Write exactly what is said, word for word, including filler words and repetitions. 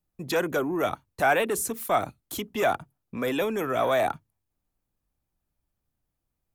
jar garura tare da siffa kifiya mai launin rawaya.